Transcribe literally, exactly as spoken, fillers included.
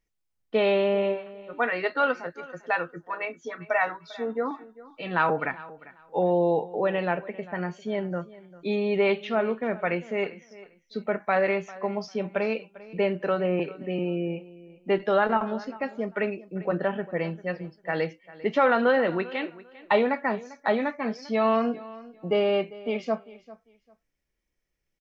que, bueno, y de todos los artistas, claro, que ponen siempre algo suyo en la obra o, o en el arte que están haciendo. Y de hecho, algo que me parece súper padre es como siempre dentro de, de, de toda la música siempre encuentras referencias musicales. De hecho, hablando de The Weeknd, hay una, can- hay una canción de Tears of